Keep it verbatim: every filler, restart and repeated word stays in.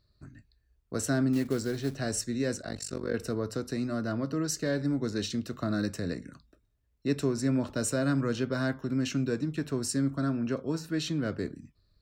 واسه همین یه گزارش تصویری از عکس‌ها و ارتباطات این آدما درست کردیم و گذاشتیم تو کانال تلگرام. یه توضیح مختصر هم راجع به هر کدومشون دادیم که توصیه میکنم اونجا عضو بشین و ببینید.